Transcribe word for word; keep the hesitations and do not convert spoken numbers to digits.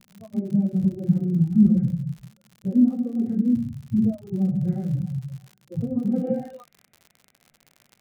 وقال تعالى فضل الحديث محمدا فإن أصدق الحديث كتاب الله تعالى وخير الهدى